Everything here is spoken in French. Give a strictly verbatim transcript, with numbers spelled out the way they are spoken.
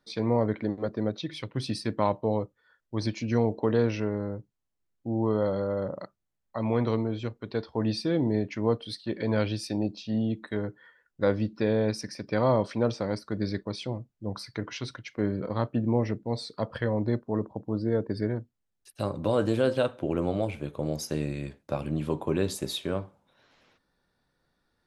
essentiellement avec les mathématiques, surtout si c'est par rapport euh, aux étudiants au collège euh, ou euh, à moindre mesure peut-être au lycée, mais tu vois, tout ce qui est énergie cinétique, euh, la vitesse, et cetera, au final, ça reste que des équations, hein. Donc c'est quelque chose que tu peux rapidement, je pense, appréhender pour le proposer à tes élèves. C'est un- Bon, déjà là, pour le moment, je vais commencer par le niveau collège, c'est sûr.